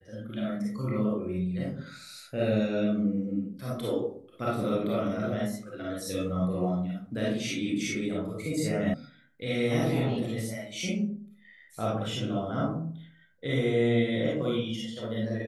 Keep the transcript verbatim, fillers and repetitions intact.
Tranquillamente con loro volevi dire. Ehm, tanto parto dalla ritorno della Messi, poi della Messi torno a Bologna. Dai, ci, ci vediamo tutti insieme. E arriviamo per le sedici a Barcellona e, e poi ci stiamo di andare